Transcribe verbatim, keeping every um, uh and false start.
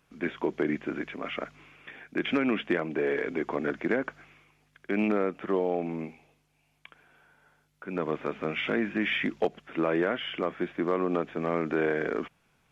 descoperit, să zicem așa. Deci noi nu știam de, de Cornel Chiriac. Într-o... Când a fost asta? În șaizeci și opt, la Iași, la Festivalul Național de